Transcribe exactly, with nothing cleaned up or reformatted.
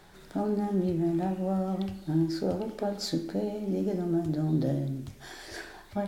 Quand un ami vint la voir, un soir au pas de souper, dit que dans ma dentelle.